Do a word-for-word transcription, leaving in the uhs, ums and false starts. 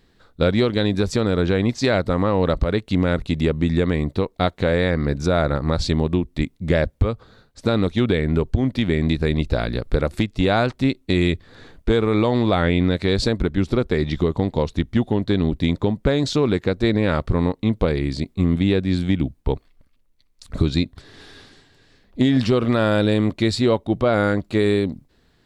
La riorganizzazione era già iniziata, ma ora parecchi marchi di abbigliamento, acca e emme, Zara, Massimo Dutti, Gap, stanno chiudendo punti vendita in Italia per affitti alti e per l'online, che è sempre più strategico e con costi più contenuti. In compenso le catene aprono in paesi in via di sviluppo. Così il Giornale, che si occupa anche